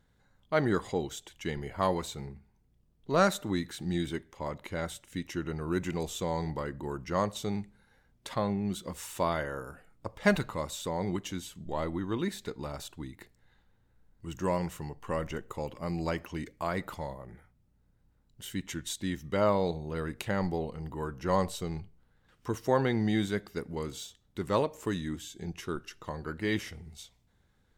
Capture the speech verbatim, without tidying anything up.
I'm your host, Jamie Howison. Last week's music podcast featured an original song by Gord Johnson, Tongues of Fire, a Pentecost song, which is why we released it last week. It was drawn from a project called Unlikely Icon. It featured Steve Bell, Larry Campbell, and Gord Johnson performing music that was developed for use in church congregations.